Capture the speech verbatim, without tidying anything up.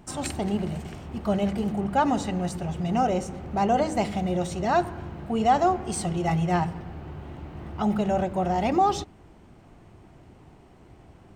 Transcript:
sostenible y con el que inculcamos en nuestros menores valores de generosidad, cuidado y solidaridad. Aunque lo recordaremos